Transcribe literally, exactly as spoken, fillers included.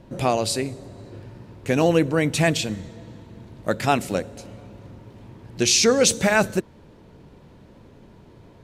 policy can only bring tension or conflict. The surest path to